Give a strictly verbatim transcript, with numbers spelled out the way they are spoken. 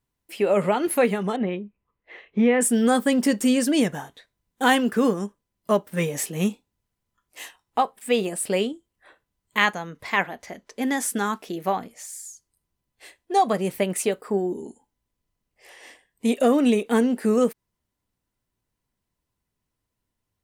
If you run for your money, he has nothing to tease me about. I'm cool, obviously. Obviously, Adam parroted in a snarky voice. Nobody thinks you're cool. The only uncool